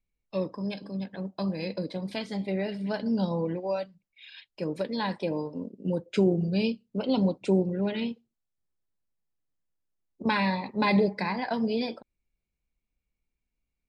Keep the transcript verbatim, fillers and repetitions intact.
Ừ, công nhận công nhận ông ông đấy ở trong Fast and Furious vẫn ngầu luôn, kiểu vẫn là kiểu một chùm ấy, vẫn là một chùm luôn ấy. Mà mà được cái là ông ấy lại